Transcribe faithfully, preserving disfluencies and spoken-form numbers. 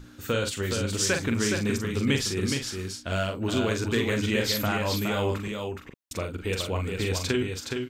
First reason. First the second reason, reason is that the missus, the missus uh, was always uh, a big M G S fan on the old, the old, like the P S one, the P S two.